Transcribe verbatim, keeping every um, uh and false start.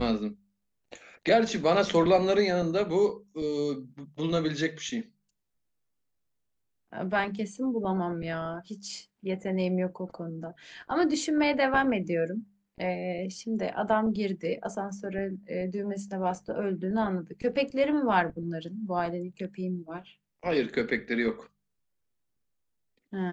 Lazım. Gerçi bana sorulanların yanında bu e, bulunabilecek bir şey. Ben kesin bulamam ya. Hiç yeteneğim yok o konuda. Ama düşünmeye devam ediyorum. Ee, şimdi adam girdi, asansöre e, düğmesine bastı, öldüğünü anladı. Köpekleri mi var bunların? Bu ailenin köpeği mi var? Hayır, köpekleri yok. Ha.